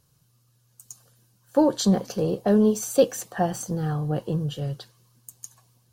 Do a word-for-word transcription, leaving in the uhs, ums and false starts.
Fortunately only six personnel were injured.